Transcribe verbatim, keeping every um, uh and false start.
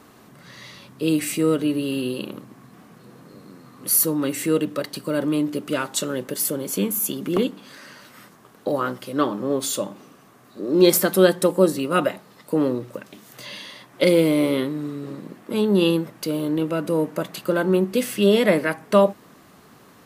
e i fiori, insomma i fiori particolarmente piacciono alle persone sensibili, o anche no, non lo so, mi è stato detto così, vabbè, comunque e, e niente, ne vado particolarmente fiera. Il rattoppo